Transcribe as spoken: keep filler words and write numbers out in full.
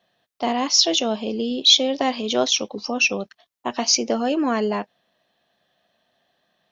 در عصر جاهلی شعر در حجاز شکوفا شد و قصیده‌های معلق